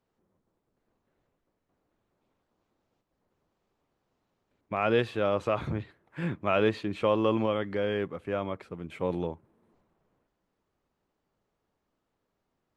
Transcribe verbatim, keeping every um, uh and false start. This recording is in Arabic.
معلش يا صاحبي. معلش، ان شاء الله المرة الجاية يبقى فيها مكسب ان شاء الله.